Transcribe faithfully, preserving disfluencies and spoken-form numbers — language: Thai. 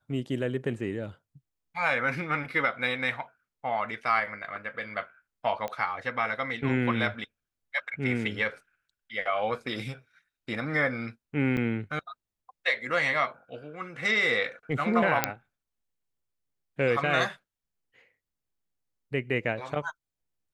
มีกินแล้วลิปเป็นสีด้วยเหรอใช่มันมันคือแบบในในห่อห่อดีไซน์มันอ่ะมันจะเป็นแบบห่อขาวๆใช่ป่ะแล้วก็มีอืรูปคนแลบลิ้มนก็เป็นอืมสีสีแบบเขียวสีสีน้ำเงินอืม เออเด็กอยู่ด้วยไงก็แบบโอ้โหมันเท่ต้องต้อง อ่าลองเออใช่ทำนะเด็กๆอ่ะชอบล้ำมาก